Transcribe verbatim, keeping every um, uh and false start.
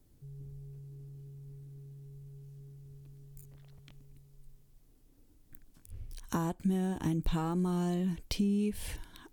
Atme ein paar Mal tief